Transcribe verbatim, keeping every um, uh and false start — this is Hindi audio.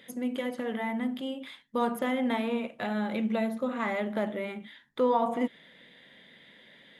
इसमें क्या चल रहा है ना कि बहुत सारे नए एम्प्लॉयज को हायर कर रहे हैं, तो ऑफिस